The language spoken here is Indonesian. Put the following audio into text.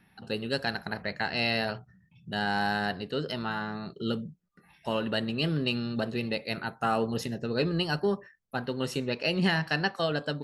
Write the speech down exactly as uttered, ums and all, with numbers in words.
apply juga ke anak-anak P K L. Dan itu emang lebih, kalau dibandingin mending bantuin back end atau ngurusin data backend, mending aku bantu ngurusin back end-nya, karena kalau data